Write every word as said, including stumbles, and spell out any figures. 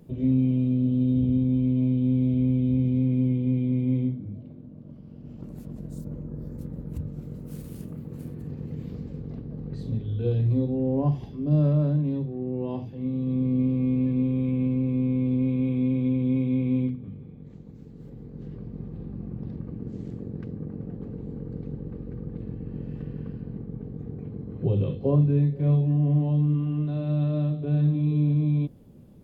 بسم الله الرحمن الرحيم ولقد كرمنا بني